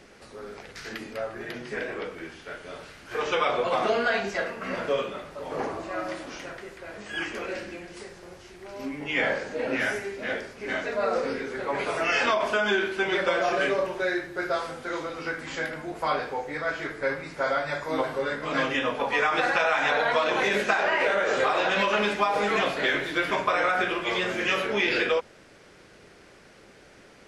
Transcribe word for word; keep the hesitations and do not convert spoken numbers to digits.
Inicjatywa tu jest taka. Proszę bardzo, pan. Oddolna inicjatywa. Oddolna. Nie, nie, nie, nie. No, chcemy, chcemy dać... Dlatego tutaj pytam z tego względu, że piszemy w uchwale. Popiera się w pełni starania kolegów. No, no nie, no popieramy starania, bo kolegów jest tak. Ale my możemy z własnym wnioskiem, zresztą w paragrafie drugim jest wnioskuje się do...